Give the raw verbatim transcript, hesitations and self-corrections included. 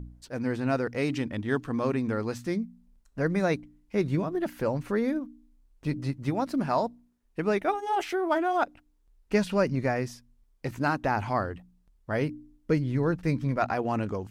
and there's another agent and you're promoting their listing, they're going to be like, hey, do you want me to film for you? Do, do, do you want some help? They'd be like, oh, yeah, sure, why not? Guess what, you guys? It's not that hard, right? But you're thinking about, I want to go